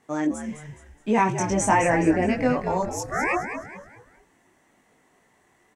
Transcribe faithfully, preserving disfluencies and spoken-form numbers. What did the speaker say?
You have to decide, are you going to go old school